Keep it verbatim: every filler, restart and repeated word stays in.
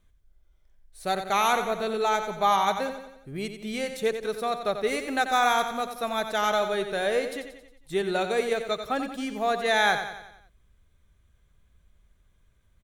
सरकार बदललाक बाद वित्तीय क्षेत्रसँ ततेक नकारात्मक समाचार अबैत अछि जे लगैए कखन की भऽ जायत।